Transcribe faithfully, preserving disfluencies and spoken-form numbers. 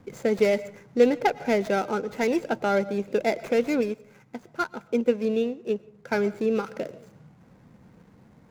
It suggests limited pressure on the Chinese authorities to add treasuries as part of intervening in currency markets.